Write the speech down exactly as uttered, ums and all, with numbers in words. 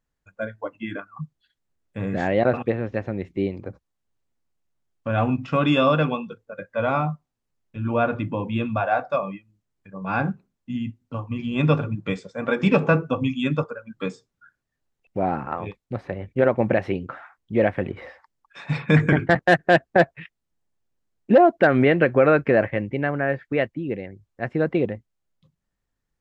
estar en cualquiera, ¿no? Eh, Claro, ya los pesos ya son distintos. para un chori ahora, ¿cuánto estará? Estará en un lugar tipo bien barato o bien, pero mal, y dos mil quinientos tres mil pesos. En Retiro está dos mil quinientos tres mil pesos. Wow, Eh, no sé, yo lo compré a cinco. Yo era feliz. Luego también recuerdo que de Argentina una vez fui a Tigre. ¿Has ido a Tigre?